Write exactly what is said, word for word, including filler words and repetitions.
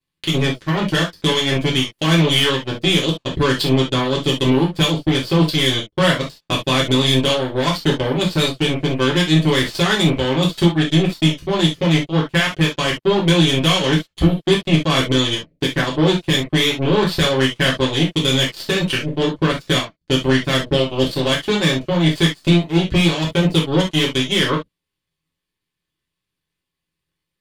his contract going into the final year of the deal. A person with knowledge of the move tells the Associated Press a five million dollars roster bonus has been converted into a signing bonus to reduce the twenty twenty-four cap hit by four million dollars to fifty-five million dollars. The Cowboys can create more salary cap relief with an extension for Prescott. The three-time Pro Bowl selection and twenty sixteen A P Offensive Rookie of the Year